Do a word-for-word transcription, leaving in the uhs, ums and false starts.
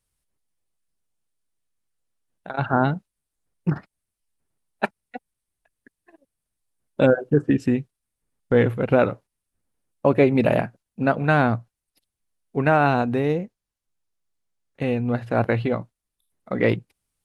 Ajá. La verdad que sí, sí. Fue, fue raro. Ok, mira ya. Una, una, una de eh, nuestra región. Ok.